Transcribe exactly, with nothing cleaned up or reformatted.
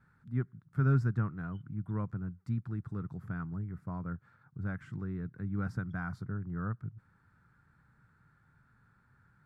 You, for those that don't know, you grew up in a deeply political family. Your father was actually a, a U S ambassador in Europe.